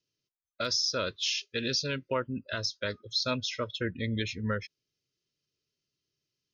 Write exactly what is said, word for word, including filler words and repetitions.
As such, it is an important aspect of some structured English immersion.